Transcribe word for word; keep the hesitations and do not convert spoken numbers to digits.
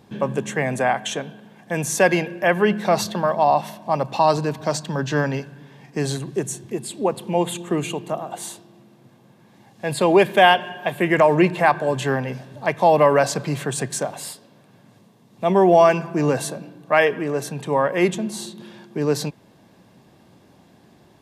of the transaction. And setting every customer off on a positive customer journey is it's, it's what's most crucial to us. And so with that, I figured I'll recap our journey. I call it our recipe for success. Number one, we listen, right? We listen to our agents. We listen